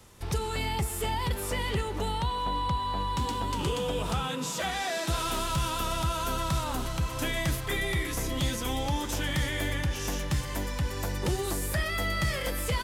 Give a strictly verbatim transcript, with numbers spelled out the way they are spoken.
Tu jest serce любов. Луганщина, ти в пісні звучиш. У серця